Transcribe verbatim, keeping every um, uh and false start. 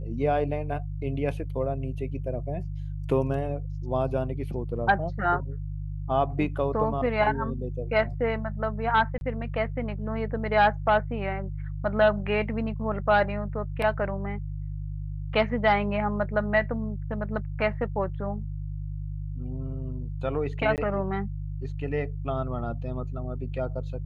ये island India से थोड़ा नीचे की तरफ है, तो मैं वहां जाने की सोच रहा था। अच्छा। तो आप भी कहो तो तो मैं फिर आपको यार हम वहीं ले चलता हूँ। कैसे, मतलब यहाँ से फिर मैं कैसे निकलूं? ये तो मेरे आसपास ही है, मतलब गेट भी नहीं खोल पा रही हूँ, तो अब क्या करूं मैं? कैसे जाएंगे हम? मतलब मैं तुमसे मतलब कैसे पहुंचूं? हम्म चलो इसके क्या लिए करूं मैं? इसके लिए एक प्लान बनाते हैं। मतलब अभी क्या कर सकते